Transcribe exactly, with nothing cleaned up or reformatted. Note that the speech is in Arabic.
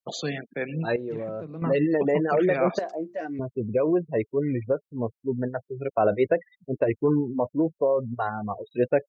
شخصيا فاهمني. ايوه لان لان اقول لك انت انت اما تتجوز هيكون مش بس مطلوب منك تصرف على بيتك، انت هيكون مطلوب تقعد مع مع اسرتك